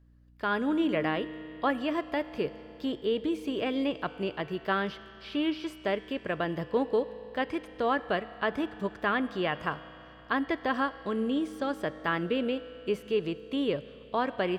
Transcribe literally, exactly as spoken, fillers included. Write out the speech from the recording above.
कानूनी लड़ाई और यह तथ्य कि ए बी सी एल ने अपने अधिकांश शीर्ष स्तर के प्रबंधकों को कथित तौर पर अधिक भुगतान किया था, अंततः उन्नीस सौ सत्तानवे में इसके वित्तीय और